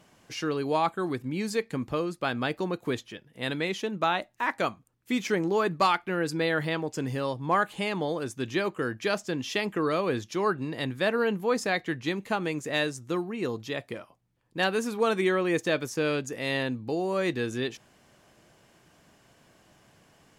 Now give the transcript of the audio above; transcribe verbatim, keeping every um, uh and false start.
Shirley Walker with music composed by Michael McQuistion. Animation by Acom. Featuring Lloyd Bachner as Mayor Hamilton Hill, Mark Hamill as the Joker, Justin Schenkero as Jordan, and veteran voice actor Jim Cummings as the real Jekko. Now, this is one of the earliest episodes, and boy, does it...